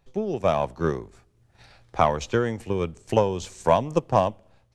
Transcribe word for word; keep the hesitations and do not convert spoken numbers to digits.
spool valve groove. Power steering fluid flows from the pump